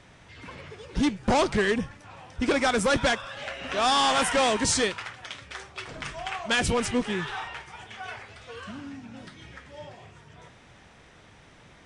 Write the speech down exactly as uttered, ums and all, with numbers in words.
He bunkered. He could have got his life back. Oh, let's go. Good shit. Match one, Spooky.